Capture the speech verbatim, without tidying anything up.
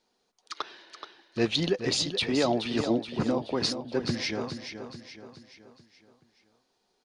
La ville est située à environ au nord-ouest d'Abuja.